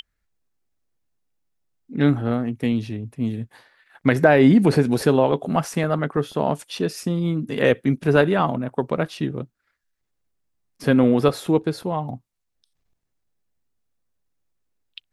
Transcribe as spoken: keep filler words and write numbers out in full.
Aham, entendi, entendi. Mas daí você, você loga com uma senha da Microsoft, assim, é empresarial, né? Corporativa. Você não usa a sua pessoal.